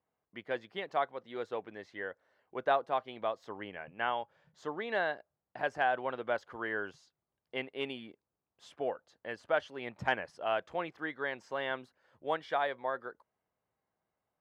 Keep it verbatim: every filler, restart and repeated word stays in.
because you can't talk about the U S Open this year without talking about Serena. Now, Serena has had one of the best careers in any sport, especially in tennis. Uh, twenty-three Grand Slams, one shy of Margaret